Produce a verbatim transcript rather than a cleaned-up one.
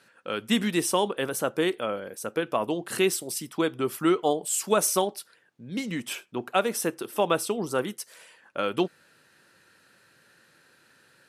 euh, début décembre. Elle s'appelle, euh, s'appelle pardon, créer son site web de F L E en soixante minutes. Donc avec cette formation, je vous invite euh, donc